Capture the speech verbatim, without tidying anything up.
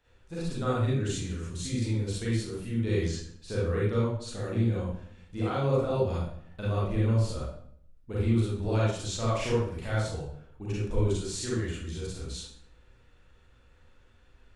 This did not hinder Caesar from seizing in the space of a few days Cevereto, Scarlino, the Isle of Elba, and La Pianosa, but he was obliged to stop short of the castle, which opposed a serious resistance.